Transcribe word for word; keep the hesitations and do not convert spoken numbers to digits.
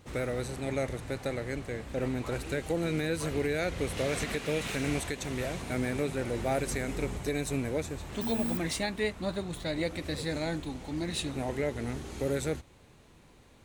pero a veces no la respeta la gente. Pero mientras esté con las medidas de seguridad, pues ahora sí que todos tenemos que chambear. También los de los bares y antros tienen sus negocios. ¿Tú como comerciante no te gustaría que te cerraran tu comercio? No, claro que no. Por eso